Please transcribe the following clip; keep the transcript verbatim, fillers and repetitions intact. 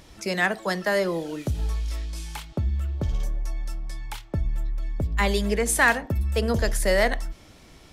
Gestionar cuenta de Google. Al ingresar, tengo que acceder